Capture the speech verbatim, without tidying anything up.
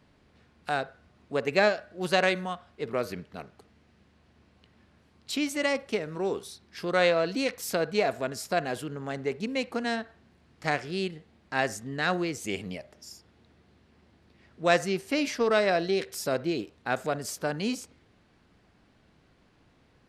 و دیگه وزرای ما ابراز امتنان کن. چیزی را که امروز شورای عالی اقتصادی افغانستان از اون نمایندگی میکنه تغییر از نوع ذهنیت است. وظیفه شورای عالی اقتصادی افغانستانی است